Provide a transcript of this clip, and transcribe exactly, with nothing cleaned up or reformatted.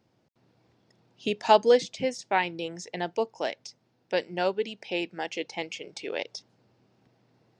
He published his findings in a booklet, but nobody paid much attention to it.